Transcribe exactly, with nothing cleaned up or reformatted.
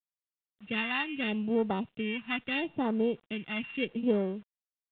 Jalan Jambu Batu, Hotel Summit, and Astrid Hill.